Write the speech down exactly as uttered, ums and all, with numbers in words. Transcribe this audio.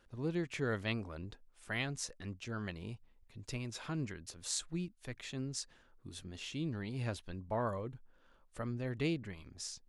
The literature of England, France, and Germany contains hundreds of sweet fictions whose machinery has been borrowed from their daydreams.